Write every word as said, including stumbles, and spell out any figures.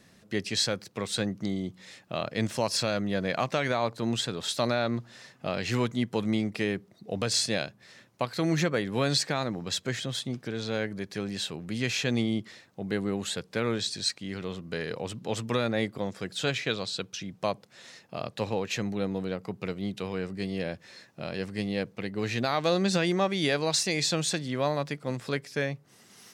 pět set procent inflace měny a tak dále, k tomu se dostaneme, životní podmínky obecně. Pak to může být vojenská nebo bezpečnostní krize, kdy ty lidi jsou vyděšený, objevují se teroristické hrozby, ozbrojený konflikt, což je zase případ toho, o čem budeme mluvit jako první, toho Jevgenije, Jevgenije Prigožina. A velmi zajímavý je vlastně, když jsem se díval na ty konflikty,